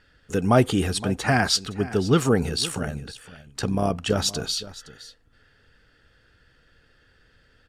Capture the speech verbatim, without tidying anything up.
that Mikey has been tasked with delivering his friend to mob justice.